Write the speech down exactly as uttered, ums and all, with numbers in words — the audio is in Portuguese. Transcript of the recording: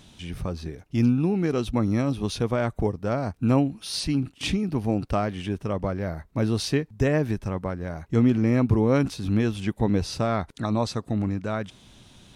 de fazer. Inúmeras manhãs você vai acordar não sentindo vontade de trabalhar, mas você deve trabalhar. Eu me lembro, antes mesmo de começar a nossa comunidade,